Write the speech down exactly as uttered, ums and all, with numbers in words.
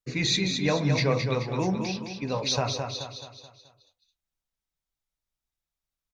Als edificis hi ha un joc de volums i d'alçades.